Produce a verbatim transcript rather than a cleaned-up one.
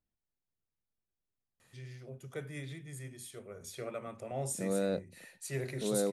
J'ai- En tout cas, des- j'ai des idées sur, euh, sur la maintenance. C'est, Ouais, c'est, s'il y a quelque chose ouais,